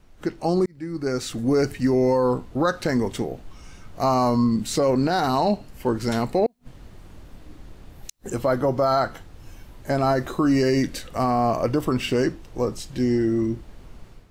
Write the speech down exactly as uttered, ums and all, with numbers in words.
You could only do this with your rectangle tool. Um, so now, for example, if I go back and I create uh, a different shape, let's do